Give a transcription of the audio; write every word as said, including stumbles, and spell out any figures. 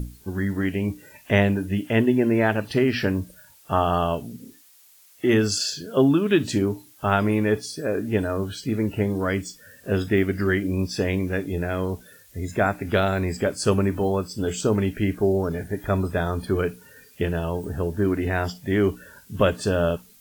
rereading, and the ending in the adaptation uh, is alluded to. I mean, it's, uh, you know, Stephen King writes as David Drayton, saying that, you know, he's got the gun, he's got so many bullets, and there's so many people, and if it comes down to it, you know, he'll do what he has to do. But uh,